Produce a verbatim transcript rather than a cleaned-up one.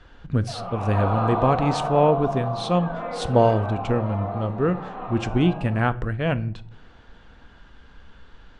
Movements of the heavenly bodies fall within some small determined number which we can apprehend.